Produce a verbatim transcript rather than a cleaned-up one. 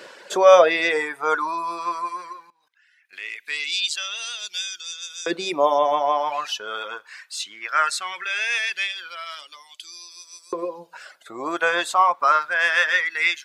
soie et velours, les paysannes le dimanche s'y rassemblaient des alentours, toutes sans pareil les